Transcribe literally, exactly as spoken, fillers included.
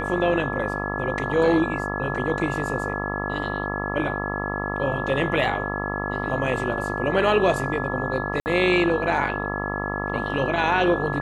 fundar una empresa de lo que yo, okay. de lo que yo quisiese hacer, uh-huh. ¿verdad? O tener empleados, uh-huh. vamos a decirlo así, por lo menos algo así, ¿entiendes? Como que tener y lograr algo, uh-huh. lograr algo,